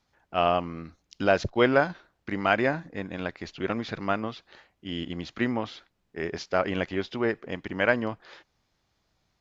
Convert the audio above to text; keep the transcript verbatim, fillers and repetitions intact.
Am, la escuela primaria en, en la que estuvieron mis hermanos y, y mis primos, eh, está, y en la que yo estuve en primer año,